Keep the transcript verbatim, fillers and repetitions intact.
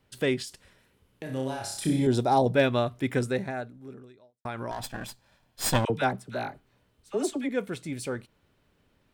faced in the last two years of Alabama because they had literally all-time rosters. So back to back. So this will be good for Steve Sarkisian.